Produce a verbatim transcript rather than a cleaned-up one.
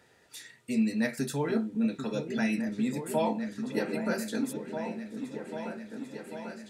In the next tutorial, we're going to cover playing a music file. Do you have any questions?